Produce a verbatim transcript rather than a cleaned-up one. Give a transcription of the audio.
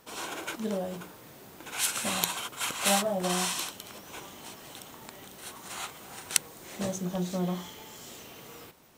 Iਧਰ भाई क्या है बस निकल चला